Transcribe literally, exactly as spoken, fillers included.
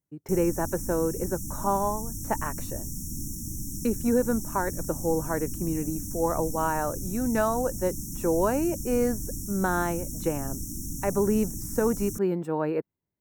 Today's episode is a call to action. If you have been part of the Wholehearted community for a while, you know that joy is my jam. I believe so deeply in joy.